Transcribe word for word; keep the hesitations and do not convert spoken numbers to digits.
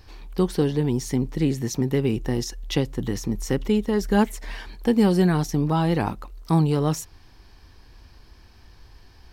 tūkstoš deviņsimt trīsdesmit devītais - četrdesmit septītais gads, tad jau zināsim vairāk, un ja las